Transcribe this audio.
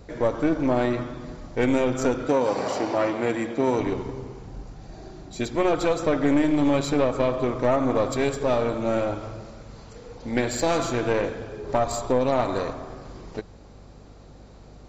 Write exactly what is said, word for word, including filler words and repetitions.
cu atât mai înălțător și mai meritoriu. Și spun aceasta gândindu-mă și la faptul că anul acesta, în mesajele pastorale